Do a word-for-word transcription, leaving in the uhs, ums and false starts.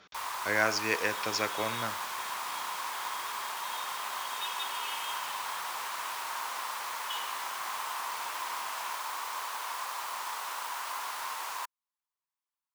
Разве это законно?